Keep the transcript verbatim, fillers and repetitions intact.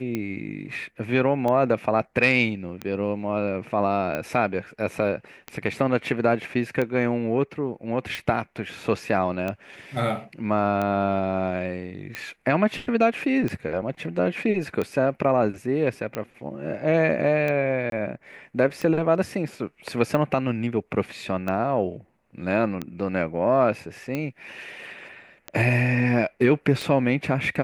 virou moda falar treino, virou moda falar, sabe, essa, essa questão da atividade física ganhou um outro, um outro status social, né? Ah, Mas é uma atividade física, é uma atividade física. Se é para lazer, se é para é, é- deve ser levado assim. Se, se você não tá no nível profissional, né, no- do negócio, assim, é, eu pessoalmente acho que